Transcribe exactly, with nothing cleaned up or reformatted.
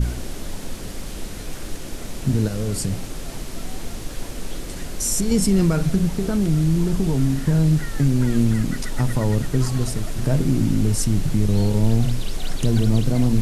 de la doce. Sí, sin embargo, pues es que también me jugó mucho eh, a favor pues los Zendikar y les sirvió de alguna otra manera.